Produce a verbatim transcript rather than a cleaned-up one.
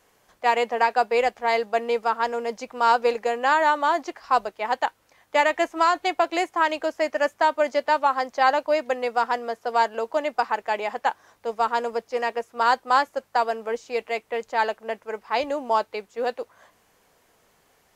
ત્યારે ધડાકાભેર અથડાયેલ બંને વાહનો નજીકમાં આવેલ ગરનાળામાં જ ખાબક્યા હતા। ત્યારે અકસ્માતને પગલે સ્થાનિકો સહિત રસ્તા પર જતા વાહન ચાલકોએ બંને વાહનમાં સવાર લોકોને બહાર કાઢ્યા હતા। તો વાહનો વચ્ચેના અકસ્માતમાં સત્તાવન વર્ષીય ટ્રેક્ટર ચાલક નટવરભાઈનું મોત નીપજ્યું હતું।